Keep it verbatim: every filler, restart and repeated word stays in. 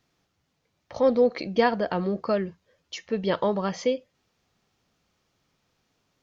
Prends donc garde à mon col, tu peux bien embrasser…